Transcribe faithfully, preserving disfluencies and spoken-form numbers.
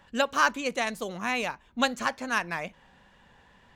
แล้วภาพที่อาจารย์ส่งให้อ่ะมันชัดขนาดไหน